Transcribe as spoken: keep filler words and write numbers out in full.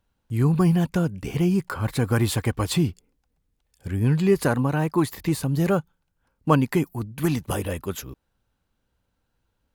यो महिना त धेरै खर्च गरिसकेपछि ऋणले चर्मराएको स्थिति सम्झेर म निकै उद्वेलित भइरहेको छु।